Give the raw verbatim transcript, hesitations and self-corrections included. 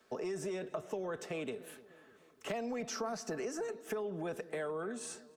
Is it authoritative? Can we trust it? Isn't it filled with errors?